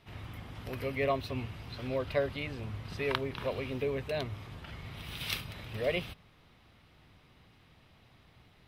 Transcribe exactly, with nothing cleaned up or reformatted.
we'll go get them some some more turkeys and see if we, what we can do with them. You ready?